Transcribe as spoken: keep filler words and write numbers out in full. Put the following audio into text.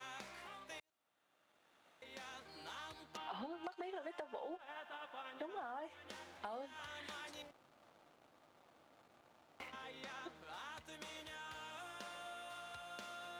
Ừ, mắt biết là Victor Vũ. Đúng rồi. Ừ.